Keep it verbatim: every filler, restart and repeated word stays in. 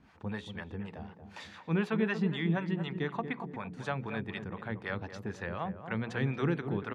보내주시면 됩니다. 오늘 소개되신 유현진님께 커피 쿠폰 두 장 보내드리도록 할게요. 같이 드세요. 그러면 저희는 노래 듣고 오도록